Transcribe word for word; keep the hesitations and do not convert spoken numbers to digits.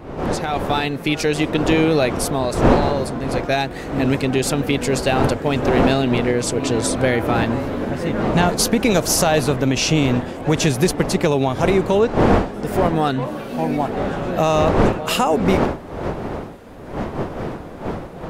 Just how fine features you can do, like the smallest walls and things like that, and we can do some features down to zero point three millimeters, which is very fine. I see. Now, speaking of size of the machine, which is this particular one, how do you call it? The Form one. Form one. Uh, how big?